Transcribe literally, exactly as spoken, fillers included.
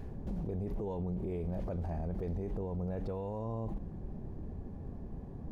เป็นที่ตัวมึงเองนะปัญหาเป็นที่ตัวมึงนะโจ๊ก